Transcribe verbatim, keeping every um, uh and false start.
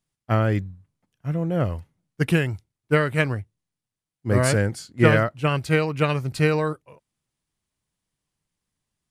I I don't know. The King, Derrick Henry. Makes right. sense. Yeah. John, John Taylor, Jonathan Taylor.